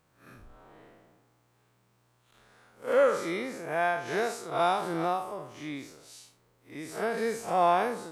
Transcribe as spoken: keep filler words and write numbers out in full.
He had just enough of Jesus. He spent his time